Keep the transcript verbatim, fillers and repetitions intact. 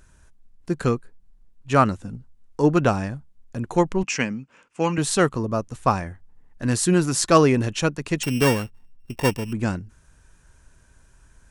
The cook, Jonathan, Obadiah, and Corporal Trim formed a circle about the fire, and as soon as the scullion had shut the kitchen door, the corporal begun.